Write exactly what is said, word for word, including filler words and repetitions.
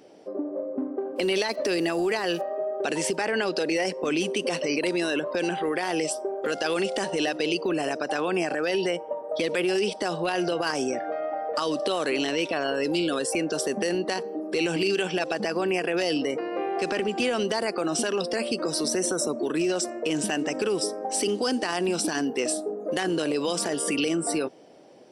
En el acto inaugural participaron autoridades políticas del gremio de los peones rurales, protagonistas de la película La Patagonia Rebelde y el periodista Osvaldo Bayer, autor en la década de mil novecientos setenta de los libros La Patagonia Rebelde, que permitieron dar a conocer los trágicos sucesos ocurridos en Santa Cruz cincuenta años antes, dándole voz al silencio